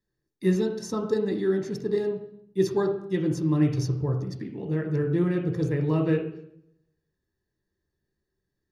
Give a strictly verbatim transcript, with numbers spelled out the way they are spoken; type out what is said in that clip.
isn't something that you're interested in, it's worth giving some money to support these people. They're, they're doing it because they love it.